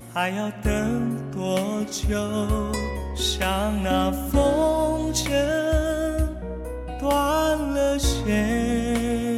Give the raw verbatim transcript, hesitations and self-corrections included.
还要等多久？像那风筝断了线。